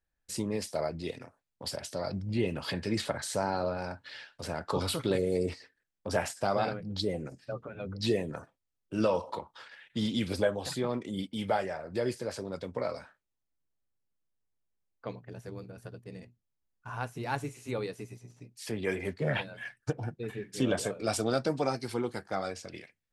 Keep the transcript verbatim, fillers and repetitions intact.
cine estaba lleno, o sea, estaba lleno, gente disfrazada, o sea, cosplay, o sea, estaba Claro, lleno, loco, loco. lleno, loco. Y, y pues la emoción, y, y vaya, ¿ya viste la segunda temporada? Como que la segunda solo tiene. Ah, sí, ah, sí, sí, sí, obvio, sí, sí, sí, sí. Sí, yo dije, ¿qué? Sí, sí, sí, Sí, la, se- obvio, la obvio. segunda temporada que fue lo que acaba de salir.